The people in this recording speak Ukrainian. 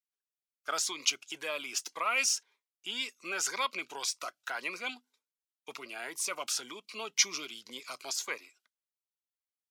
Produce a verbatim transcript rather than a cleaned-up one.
Красунчик-ідеаліст Прайс і незграбний простак Каннінгем опиняються в абсолютно чужорідній атмосфері.